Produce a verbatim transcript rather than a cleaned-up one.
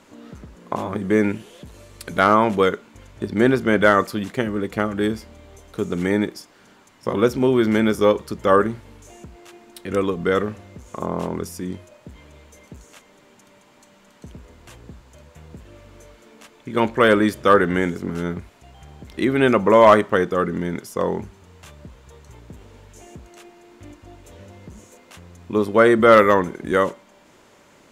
Uh, he's been down, but his minutes been down too. You can't really count this because the minutes. So let's move his minutes up to thirty. It'll look better. Um, let's see. He gonna play at least thirty minutes, man. Even in the blowout, he played thirty minutes. So looks way better, don't it? Yup.